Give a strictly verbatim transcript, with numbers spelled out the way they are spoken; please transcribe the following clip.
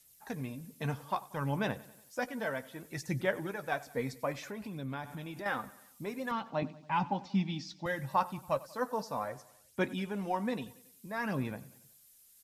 could mean in a hot thermal minute. Second direction is to get rid of that space by shrinking the Mac Mini down. Maybe not like Apple T V squared hockey puck circle size, but even more mini, nano even.